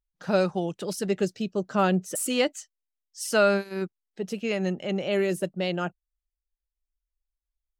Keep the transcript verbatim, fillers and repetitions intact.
cohort, also because people can't see it. So particularly in, in areas that may not